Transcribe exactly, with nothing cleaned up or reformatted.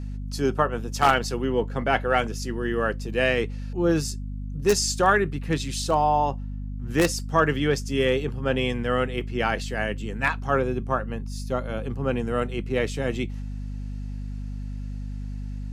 to the department at the time, so we will come back around to see where you are today. Was this started because you saw this part of U S D A implementing their own A P I strategy and that part of the department start, uh, implementing their own A P I strategy?